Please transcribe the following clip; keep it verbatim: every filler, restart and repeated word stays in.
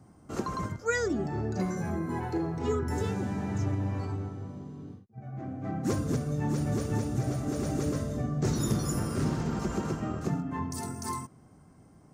Brilliant! You did it!